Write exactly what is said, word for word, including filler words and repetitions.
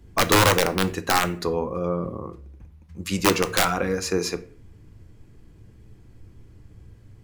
adoro veramente tanto uh, videogiocare, se, se